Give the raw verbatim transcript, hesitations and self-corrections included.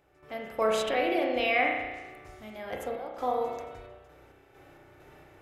And pour straight in there. I know it's a little cold.